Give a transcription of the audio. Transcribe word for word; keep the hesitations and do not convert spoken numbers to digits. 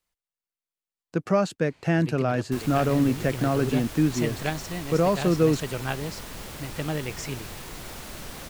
The prospect tantalizes not only technology enthusiasts, but also those